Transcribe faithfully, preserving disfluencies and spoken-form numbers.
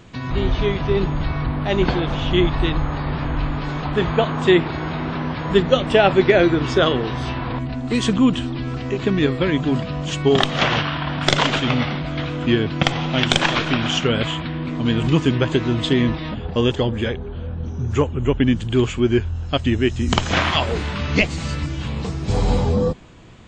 Deer shooting, any sort of shooting, they've got to, they've got to have a go themselves. It's a good, it can be a very good sport. Your anxiety and stress. I mean, there's nothing better than seeing a little object drop, dropping into dust with it after you've hit it. Oh, yes!